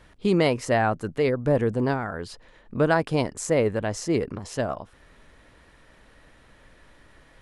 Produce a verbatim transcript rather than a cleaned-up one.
He makes out that they are better than ours, but I can't say that I see it myself.